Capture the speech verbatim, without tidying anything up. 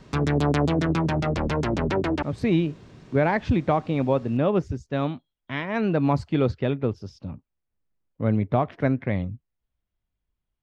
Now see, we're actually talking about the nervous system and the musculoskeletal system when we talk strength training.